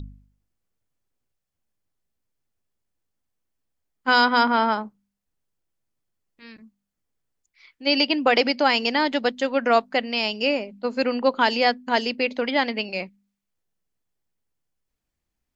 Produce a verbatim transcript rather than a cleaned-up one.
हाँ हाँ हाँ हाँ। हम्म। नहीं लेकिन बड़े भी तो आएंगे ना, जो बच्चों को ड्रॉप करने आएंगे, तो फिर उनको खाली हाथ खाली पेट थोड़ी जाने देंगे।